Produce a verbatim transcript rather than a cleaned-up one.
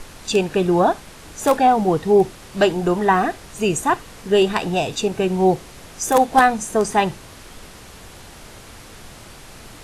trên cây lúa, sâu keo mùa thu, bệnh đốm lá, rỉ sắt gây hại nhẹ trên cây ngô, sâu khoang, sâu xanh.